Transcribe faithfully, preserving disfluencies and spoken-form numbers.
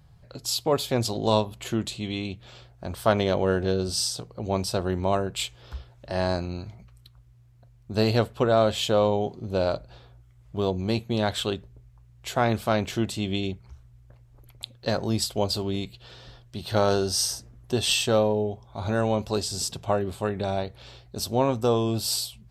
sports fans love True T V and finding out where it is once every March. And they have put out a show that will make me actually try and find True T V at least once a week, because this show, one oh one Places to Party Before You Die, is one of those